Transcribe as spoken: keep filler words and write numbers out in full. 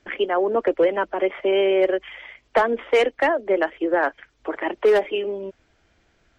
página uno que pueden aparecer tan cerca de la ciudad. Por darte así un